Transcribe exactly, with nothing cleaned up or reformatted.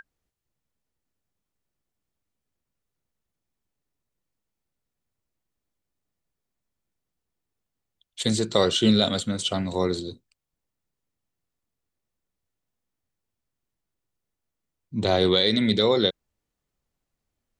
ألفين وستة وعشرين لا، ما سمعتش عنه خالص ده. ده هيبقى انمي ده ولا؟